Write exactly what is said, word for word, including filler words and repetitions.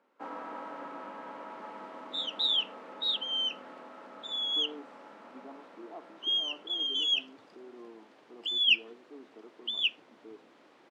digamos que ha funcionado a través de los años, pero, pero pues sí, a veces se busca reformar un poquito eso.